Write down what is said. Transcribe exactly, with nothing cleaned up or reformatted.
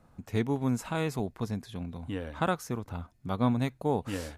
대부분 사에서 오 퍼센트 정도 예. 하락세로 다 마감은 했고 예.